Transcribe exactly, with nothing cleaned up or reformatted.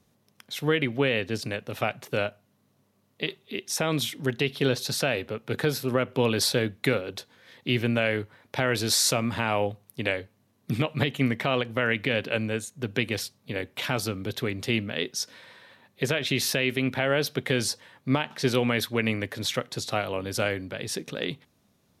It's really weird, isn't it? The fact that it, it sounds ridiculous to say, but because the Red Bull is so good, even though Perez is somehow, you know, not making the car look very good, and there's the biggest, you know, chasm between teammates, it's actually saving Perez because Max is almost winning the Constructors' title on his own, basically.